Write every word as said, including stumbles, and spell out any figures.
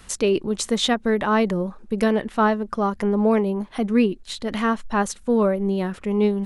state which the shepherd idol, begun at five o'clock in the morning, had reached at half past four in the afternoon.